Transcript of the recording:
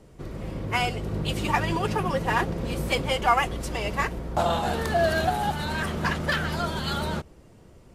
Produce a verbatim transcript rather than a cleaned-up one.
And if you have any more trouble with her, you send her directly to me, okay? Uh...